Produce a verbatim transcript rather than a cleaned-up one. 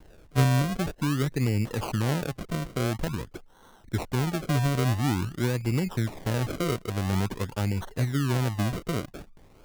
the members do recommend a small open for the public. The standards we have in view are of dimensions far short of the limits of almost every one of these sports.